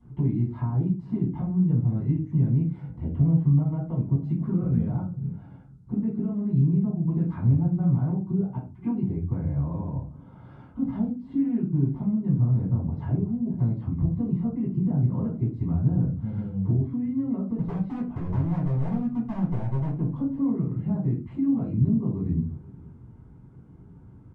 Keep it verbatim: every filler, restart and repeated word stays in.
또 이 사 이칠 판문점 선언 일 주년이 대통령 순방 났던 그 직후입니다. 근데 그러면 이민석 후보자 강행한단 말은 그 앞쪽이 될 거예요. 그럼 사 이칠 그 판문점 선언에서 뭐 자유한국당의 전폭적인 협의를 기대하기는 어렵겠지만은 음. 보수 진영의 어떤 자신을 발견하거나 좀 컨트롤을 해야 될 필요가 있는 거거든요.